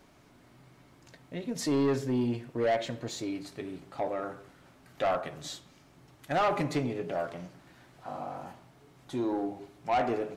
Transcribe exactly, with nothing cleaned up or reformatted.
And you can see as the reaction proceeds, the color darkens. And that'll continue to darken uh, to, well, I did it